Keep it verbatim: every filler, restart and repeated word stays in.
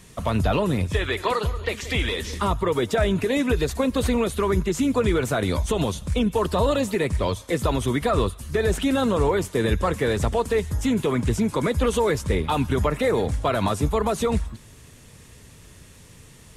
Pantalones de Decor Textiles. Aprovecha increíbles descuentos en nuestro veinticinco aniversario. Somos importadores directos. Estamos ubicados de la esquina noroeste del Parque de Zapote, ciento veinticinco metros oeste. Amplio parqueo. Para más información,